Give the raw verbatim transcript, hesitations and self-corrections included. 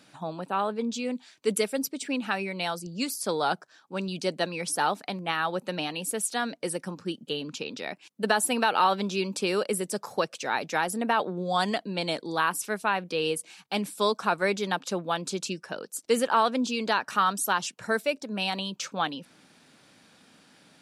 home with Olive and June, the difference between how your nails used to look when you did them yourself and now with the Mani system is a complete game changer. The best thing about Olive and June too is it's a quick dry. Dries in about one minute, lasts for five days, and full coverage in up to one to two coats. Visit olive and june dot com slash perfect mani twenty.